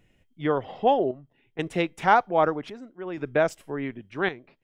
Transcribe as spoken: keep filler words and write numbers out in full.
your home and take tap water, which isn't really the best for you to drink,